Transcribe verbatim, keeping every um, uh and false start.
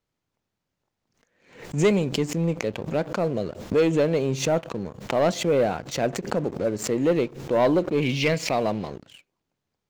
Zemin kesinlikle toprak kalmalı ve üzerine inşaat kumu, talaş veya çeltik kabukları serilerek doğallık ve hijyen sağlanmalıdır.